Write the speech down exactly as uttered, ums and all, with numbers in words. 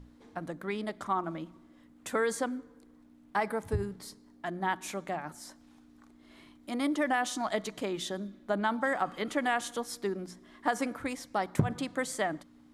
and the green economy, tourism, agri-foods, and natural gas. In international education, the number of international students has increased by twenty percent